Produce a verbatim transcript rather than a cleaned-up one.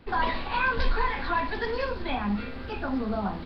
And the credit card for the newsman. It's all alone.